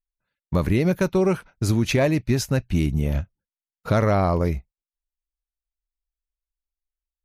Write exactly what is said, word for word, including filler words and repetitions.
во время которых звучали песнопения, хоралы.